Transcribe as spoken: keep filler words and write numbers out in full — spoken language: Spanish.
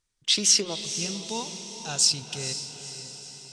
muchísimo tiempo, así que